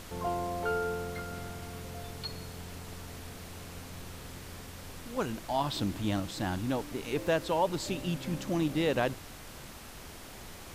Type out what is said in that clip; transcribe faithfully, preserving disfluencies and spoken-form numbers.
What an awesome piano sound. You know, if that's all the C E two twenty did, I'd